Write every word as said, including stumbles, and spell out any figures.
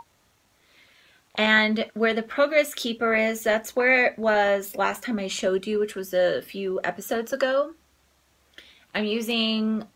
And where the Progress Keeper is, that's where it was last time I showed you, which was a few episodes ago. I'm using